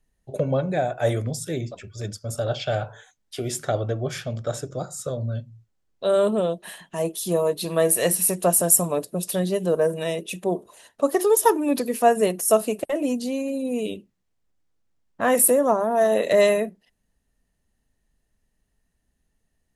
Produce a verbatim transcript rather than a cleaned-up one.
com mangá. Aí eu não sei, tipo, eles começaram a achar que eu estava debochando da situação, né? Aham. Ai, que ódio, mas essas situações são muito constrangedoras, né? Tipo, porque tu não sabe muito o que fazer, tu só fica ali de. Ai, sei lá, é, é-